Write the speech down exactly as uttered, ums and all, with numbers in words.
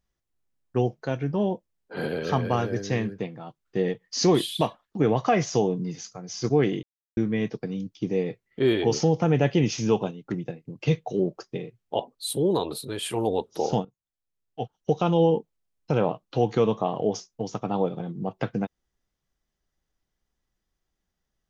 ローカルのハンバーグチェーン店があって、すごい、まあ、特に若い層にですかね、すごい有名とか人気で、ええ、そのためだけに静岡に行くみたいな人も結構多くて。あ、そうなんですね。知らなかった。そう。他の、例えば東京とか大阪、名古屋とかね、全くなく